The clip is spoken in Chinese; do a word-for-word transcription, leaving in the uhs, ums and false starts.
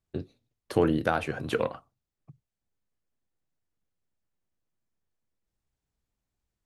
脱离大学很久了嘛。